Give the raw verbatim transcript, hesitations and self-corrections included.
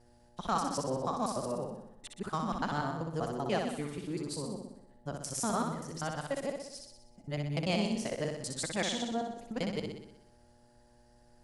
Possible also to compound the other refusal of the sun is not fixed. And again, say that discretion of the committee